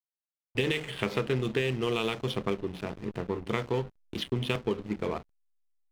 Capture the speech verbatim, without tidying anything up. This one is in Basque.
Denek jasaten dute nola halako zapalkuntza eta kontrako hizkuntza politika bat.